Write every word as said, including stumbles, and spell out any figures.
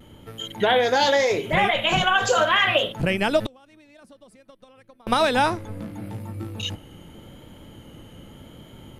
Dale, dale. Dale, que es el ocho, dale. Reinaldo, tú vas a dividir esos doscientos dólares con mamá, ¿verdad?